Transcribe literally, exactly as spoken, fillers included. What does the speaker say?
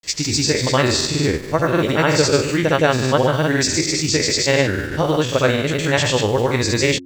T six minus two, part of the I S O three thousand one hundred sixty-six standard, published by the International Organization